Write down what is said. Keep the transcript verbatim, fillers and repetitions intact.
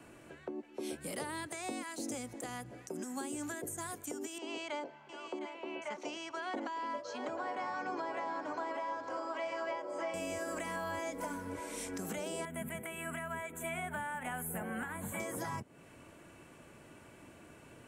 Era de așteptat, tu nu ai învățat iubire, să fii bărbat. Și nu mai vreau, nu mai vreau, nu mai vreau. Tu vrei o viață, eu vreau alta. Tu vrei alte fete, eu vreau altceva. Vreau să mă așez la